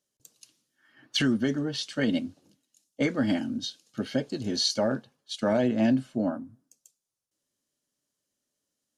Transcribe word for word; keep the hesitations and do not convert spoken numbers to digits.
Through vigorous training, Abrahams perfected his start, stride and form.